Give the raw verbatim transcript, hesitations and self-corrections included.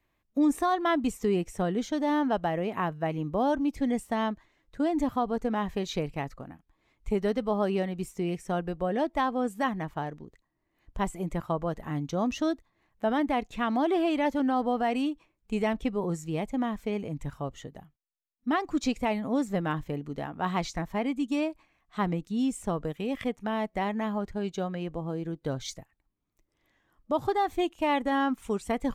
اون سال من بیست و یک ساله شدم و برای اولین بار میتونستم تو انتخابات محفل شرکت کنم. تعداد بهائیان بیست و یک سال به بالا دوازده نفر بود. پس انتخابات انجام شد و من در کمال حیرت و ناباوری دیدم که به عضویت محفل انتخاب شدم. من کوچکترین عضو محفل بودم و هشت نفر دیگه همگی سابقه خدمت در نهادهای جامعه بهایی رو داشتن. با خودم فکر کردم فرصت